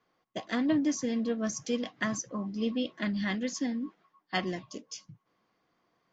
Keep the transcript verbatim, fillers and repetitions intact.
The end of the cylinder was still as Ogilvy and Henderson had left it.